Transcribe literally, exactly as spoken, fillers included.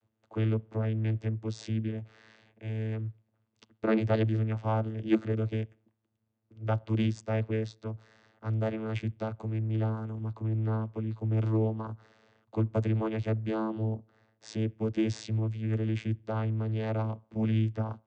quello probabilmente è impossibile, ehm, però in Italia bisogna farle. Io credo che da turista è questo, andare in una città come Milano, ma come Napoli, come Roma, col patrimonio che abbiamo, se potessimo vivere le città in maniera pulita,